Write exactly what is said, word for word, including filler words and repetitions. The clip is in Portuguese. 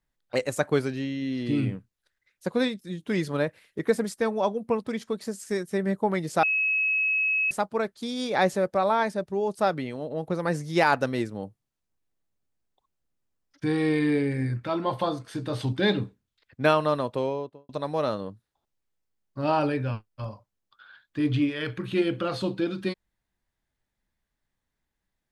essa coisa de... Sim. Essa coisa de, de turismo, né? Eu queria saber se tem algum, algum plano turístico que você, você me recomende, sabe? Começar por aqui, aí você vai pra lá, aí você vai pro outro, sabe? Uma, uma coisa mais guiada mesmo. Você tá numa fase que você tá solteiro? Não, não, não, tô, tô, tô namorando. Ah, legal. Entendi. É porque para solteiro tem